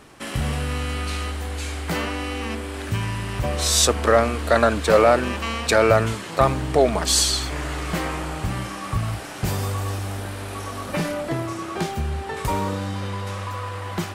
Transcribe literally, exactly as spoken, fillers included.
Seberang kanan jalan, Jalan Tampomas.